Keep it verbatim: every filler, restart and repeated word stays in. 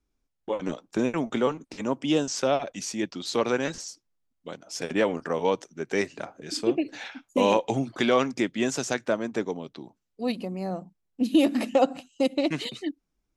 Bueno, tener un clon que no piensa y sigue tus órdenes, bueno, sería un robot de Tesla, eso. Sí. O un clon que piensa exactamente como tú. Uy, qué miedo. Yo creo que